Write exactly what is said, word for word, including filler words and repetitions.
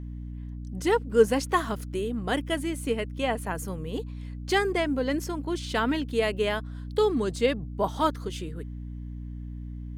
जब गुज़श्ता हफ्ते मरकज़े सेहत के असासों में चंद एम्बुलेंसों को शामिल किया गया तो मुझे बहुत खुशी हुई।